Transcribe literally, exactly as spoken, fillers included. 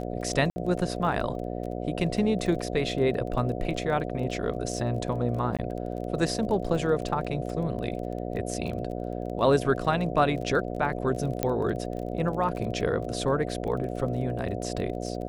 Extended with a smile, he continued to expatiate upon the patriotic nature of the San Tome mine, for the simple pleasure of talking fluently, it seemed, while his reclining body jerked backwards and forwards in a rocking chair of the sort exported from the United States.